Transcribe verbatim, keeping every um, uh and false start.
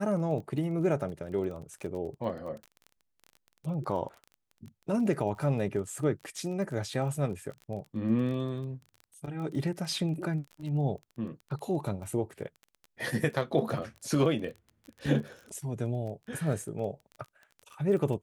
からのクリームグラタンみたいな料理なんですけど、はいはい。なんか、なんでかわかんないけど、すごい口の中が幸せなんですよ。もう、うーん。それを入れた瞬間にもう、うん。多幸感がすごくて。多幸感すごいね。そう、でも、そうなんです。もう、あ食べることっ